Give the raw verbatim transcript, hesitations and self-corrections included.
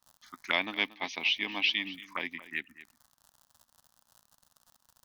für kleinere Passagiermaschinen freigegeben.